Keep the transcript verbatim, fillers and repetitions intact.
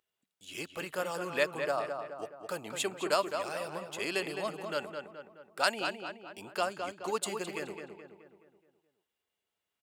ఏ పరికరాలు లేకుండా ఒక్క నిమిషం కూడా వ్యాయామం చేయలేనేమో అనుకున్నాను, కానీ ఇంకా ఎక్కువ చేయగలిగాను.